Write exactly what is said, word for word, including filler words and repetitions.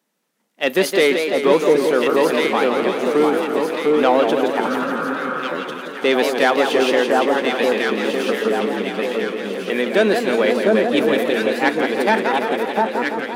At this stage, both the server and the client have proved knowledge of the password. They've established a shared identification, and they've done this in a way so that even if there's an active attack,